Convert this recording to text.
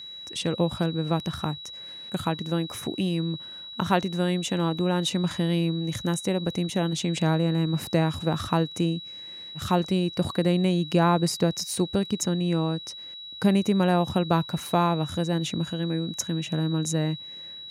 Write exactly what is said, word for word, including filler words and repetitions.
של אוכל בבת אחת. אכלתי דברים קפואים, אכלתי דברים שנועדו לאנשים אחרים, נכנסתי לבתים של אנשים שהיה לי עליהם מפתח ואכלתי. אכלתי תוך כדי נהיגה בסיטואציות סופר קיצוניות. קניתי מלא אוכל בהקפה, ואחרי זה אנשים אחרים היו צריכים לשלם על זה.